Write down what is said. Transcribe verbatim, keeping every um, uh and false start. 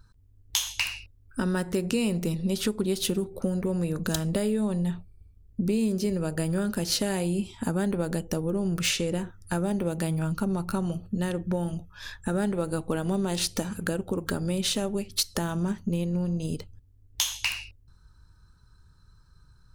Amate g'ente n'ekyokurya ekirikukundwa omu Uganda yoona. Baingi nibaganywa nka chai, abandi bagatabura omu bushera, abandi baganywa nk'amakamu na rubongo, abandi bagakoramu amajuta agarikurugamu enshabwe, kitaama n'enuuniira.